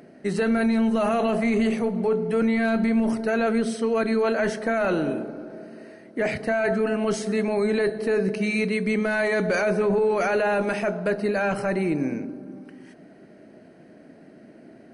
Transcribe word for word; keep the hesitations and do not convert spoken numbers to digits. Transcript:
في زمن ظهر فيه حب الدنيا بمختلف الصور والأشكال، يحتاج المسلم إلى التذكير بما يبعثه على محبة الآخرين.